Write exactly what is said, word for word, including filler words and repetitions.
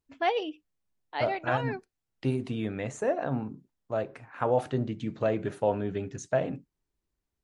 play. I don't know. Um, do, do you miss it? And like, how often did you play before moving to Spain?